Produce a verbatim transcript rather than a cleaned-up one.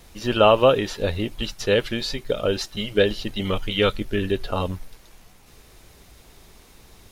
Diese Lava ist erheblich zähflüssiger als die, welche die Maria gebildet haben.